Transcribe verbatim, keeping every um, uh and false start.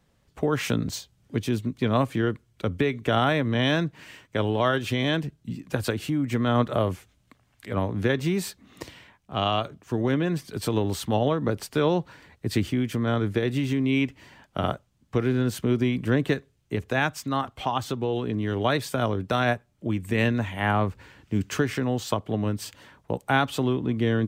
portions, which is, you know, if you're a big guy, a man, got a large hand, that's a huge amount of, you know, veggies. Uh, for women, it's a little smaller, but still, it's a huge amount of veggies you need. Uh, put it in a smoothie, drink it. If that's not possible in your lifestyle or diet, we then have nutritional supplements. Will absolutely guarantee